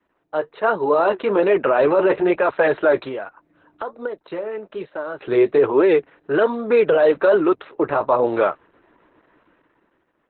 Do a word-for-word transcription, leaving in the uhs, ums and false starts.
अच्छा हुआ कि मैंने ड्राइवर रखने का फैसला किया। अब मैं चैन की सांस लेते हुए लंबी ड्राइव का लुत्फ उठा पाऊंगा।